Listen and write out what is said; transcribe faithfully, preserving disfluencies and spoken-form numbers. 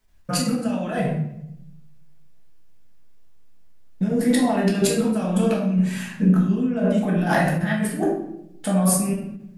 Chuyện không giàu ở đây. Ừ, cái trò này là chuyện không giàu cho tầm cứ là đi quẩn lại tầm hai mươi phút cho nó